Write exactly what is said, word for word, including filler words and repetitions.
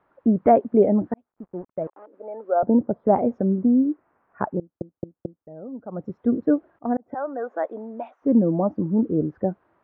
I dag bliver en rigtig god dag. Min veninde Robin fra Sverige, som lige har en, en, en, en plade. Hun kommer til studiet, og hun har taget med sig en masse numre, som hun elsker.